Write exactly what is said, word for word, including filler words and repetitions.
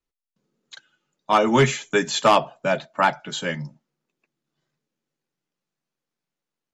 I wish they'd stop that practicing.